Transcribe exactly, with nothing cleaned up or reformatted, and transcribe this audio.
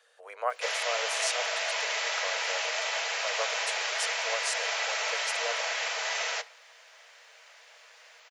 We might get fire as the savages do in the Corrie verdict, by rubbing two bits of white steak one against the other.